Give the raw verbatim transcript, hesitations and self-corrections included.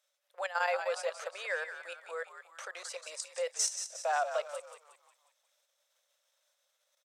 when I was at Premiere, we were producing these bits about, like,